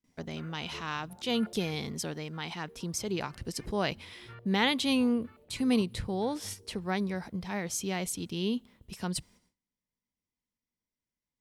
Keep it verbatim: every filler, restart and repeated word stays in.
or they might have Jenkins, or they might have TeamCity, Octopus Deploy. Managing too many tools to run your entire C I C D becomes